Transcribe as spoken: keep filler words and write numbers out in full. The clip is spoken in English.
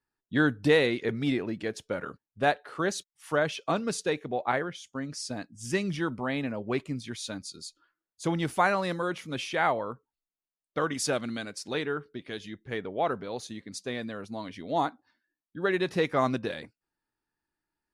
your day immediately gets better. That crisp, fresh, unmistakable Irish Spring scent zings your brain and awakens your senses. So when you finally emerge from the shower thirty-seven minutes later, because you pay the water bill so you can stay in there as long as you want, you're ready to take on the day.